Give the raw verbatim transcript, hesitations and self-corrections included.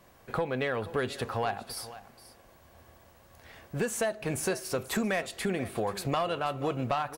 Combinatorial's bridge to collapse. This set consists of two matched tuning forks mounted on wooden boxes.